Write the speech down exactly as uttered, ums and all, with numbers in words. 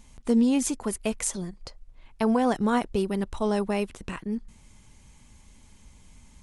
The music was excellent, and well it might be when Apollo waved the baton.